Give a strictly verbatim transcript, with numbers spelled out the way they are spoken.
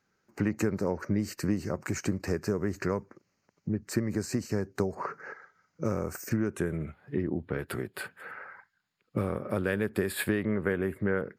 rückblickend auch nicht, wie ich abgestimmt hätte, aber ich glaube mit ziemlicher Sicherheit doch äh, für den E U-Beitritt. Äh, alleine deswegen, weil ich mir